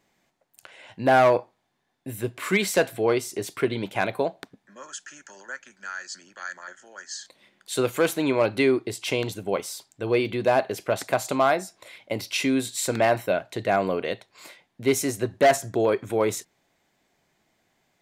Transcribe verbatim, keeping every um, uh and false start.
Now, the preset voice is pretty mechanical. Most people recognize me by my voice. So the first thing you want to do is change the voice. The way you do that is press Customize and choose Samantha to download it. This is the best boy voice.